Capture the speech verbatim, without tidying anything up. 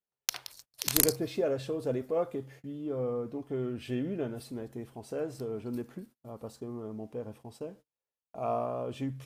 j'ai réfléchi à la chose à l'époque et puis euh, donc euh, j'ai eu la nationalité française, euh, je ne l'ai plus euh, parce que euh, mon père est français. Euh, j'ai eu